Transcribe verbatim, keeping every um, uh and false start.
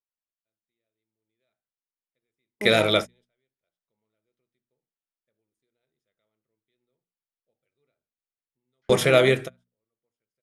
Que las relaciones abiertas, como las de otro tipo, evolucionan y se acaban rompiendo o perduran. No por ser abiertas